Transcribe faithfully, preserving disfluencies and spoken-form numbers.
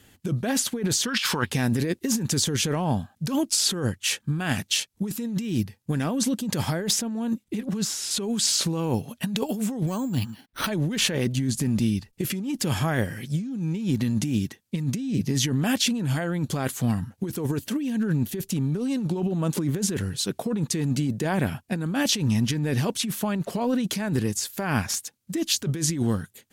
The best way to search for a candidate isn't to search at all. Don't search, match with Indeed. When I was looking to hire someone, it was so slow and overwhelming. I wish I had used Indeed. If you need to hire, you need Indeed. Indeed is your matching and hiring platform with over three hundred fifty million global monthly visitors, according to Indeed data, and a matching engine that helps you find quality candidates fast. Ditch the busy work.